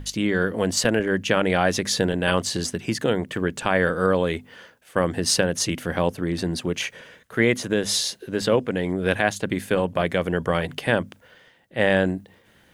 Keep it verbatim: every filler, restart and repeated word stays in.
This year, when Senator Johnny Isakson announces that he's going to retire early from his Senate seat for health reasons, which creates this this opening that has to be filled by Governor Brian Kemp. And